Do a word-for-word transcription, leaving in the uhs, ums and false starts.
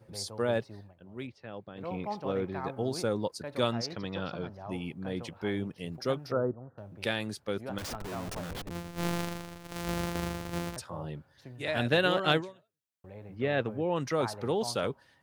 spread and retail banking exploded. Also, lots of guns coming out of the major boom in drug trade, gangs, both domestic and international. Time. Yeah, and then I, I, yeah, the war on drugs, but also